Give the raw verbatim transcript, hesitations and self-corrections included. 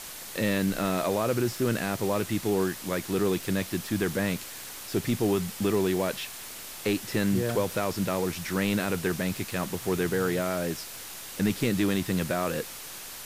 And uh, a lot of it is through an app. A lot of people are like literally connected to their bank. So people would literally watch eight, ten, yeah. twelve thousand dollars drain out of their bank account before their very eyes, and they can't do anything about it.